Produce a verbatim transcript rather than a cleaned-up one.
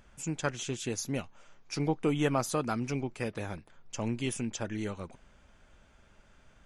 순찰을 실시했으며 중국도 이에 맞서 남중국해에 대한 정기 순찰을 이어가고